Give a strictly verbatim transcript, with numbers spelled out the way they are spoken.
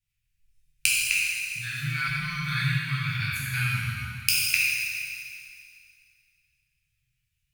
Ɖevila tɔ da anyi kɔ le ati la me.